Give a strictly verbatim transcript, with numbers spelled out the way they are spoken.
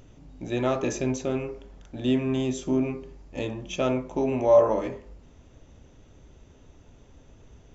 Zena Tessensohn Lim Nee Soon and Chan Kum Wah Roy